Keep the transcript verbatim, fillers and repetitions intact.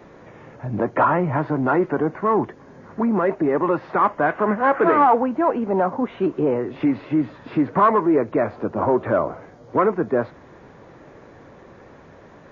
And the guy has a knife at her throat. We might be able to stop that from happening. Oh, we don't even know who she is. She's she's she's probably a guest at the hotel. One of the desk